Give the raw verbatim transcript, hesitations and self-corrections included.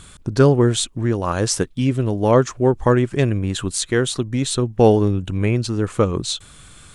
The Delawares realized that even a large war party of enemies would scarcely be so bold in the domains of their foes.